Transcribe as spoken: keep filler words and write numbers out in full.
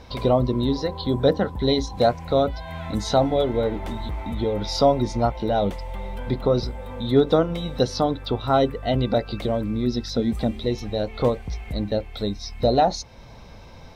background music, you better place that cut in somewhere where your song is not loud, because you don't need the song to hide any background music, so you can place that cut in that place. The last